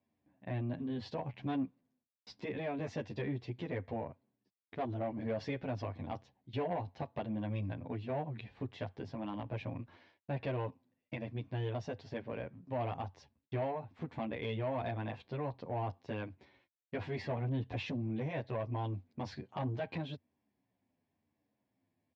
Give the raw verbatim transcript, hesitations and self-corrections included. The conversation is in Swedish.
en ny start. Men redan det sättet jag uttrycker det på handlar om hur jag ser på den saken. Att jag tappade mina minnen och jag fortsatte som en annan person. Verkar då, enligt mitt naiva sätt att se på det, vara att jag fortfarande är jag även efteråt. Och att eh, jag förvisso har en ny personlighet och att man, man andra kanske